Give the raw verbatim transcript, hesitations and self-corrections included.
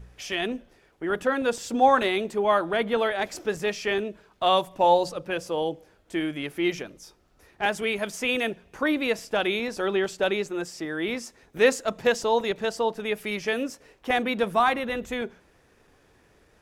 We return this morning to our regular exposition of Paul's epistle to the Ephesians. As we have seen in previous studies, earlier studies in this series, this epistle, the epistle to the Ephesians, can be divided into